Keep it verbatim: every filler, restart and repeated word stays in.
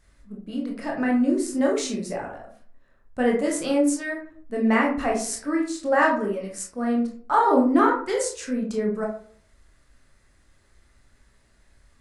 would be to cut my new snowshoes out of. But at this answer, the magpie screeched loudly and exclaimed, "Oh, not this tree, dear brother."